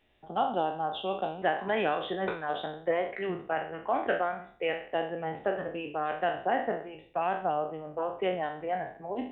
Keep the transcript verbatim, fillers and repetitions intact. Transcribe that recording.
Nu, atgādināt šo, ka datu nejauši nezināšanas dēļ kļūt par kontrabandistu, tad mēs sadarbībā ar dabas aizsardzības pārvaldi un valsts ieņēmuma dienestu muitu